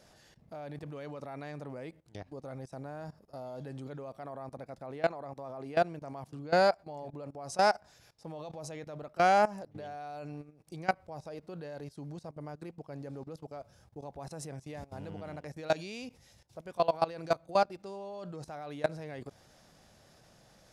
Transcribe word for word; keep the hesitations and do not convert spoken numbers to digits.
Uh, nitip doanya buat Rana yang terbaik, yeah. buat Rana di sana, uh, dan juga doakan orang terdekat kalian, orang tua kalian, minta maaf juga, mau bulan puasa, semoga puasa kita berkah, dan ingat puasa itu dari subuh sampai maghrib, bukan jam dua belas buka buka puasa siang-siang. Anda hmm. bukan anak S D lagi, tapi kalau kalian gak kuat itu dosa kalian, saya gak ikut.